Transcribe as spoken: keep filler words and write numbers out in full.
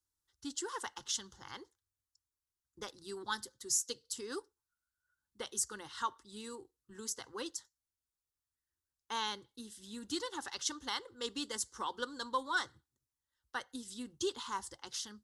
Did you have an action plan that you want to stick to that is going to help you lose that weight? And if you didn't have an action plan, maybe that's problem number one. But if you did have the action